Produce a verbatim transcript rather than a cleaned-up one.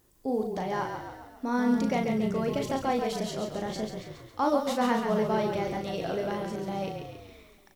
uutta ja mä oon tykännyt niinku oikeastaan kaikesta tässä oopperassa. Aluksi vähän kun oli vaikeeta, niin oli vähän silleen